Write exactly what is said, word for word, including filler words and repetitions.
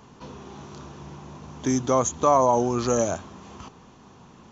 ты достала уже